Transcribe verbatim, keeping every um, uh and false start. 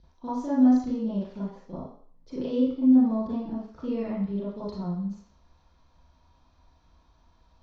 also must be made flexible to aid in the molding of clear and beautiful tones.